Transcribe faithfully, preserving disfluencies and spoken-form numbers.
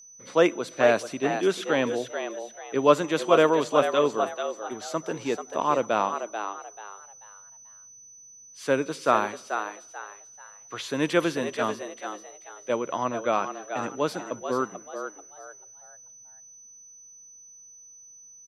The plate was passed. He didn't do a scramble. It wasn't just whatever was left over. It was something he had thought about. Set it aside. Percentage of his income that would honor God. And it wasn't a burden.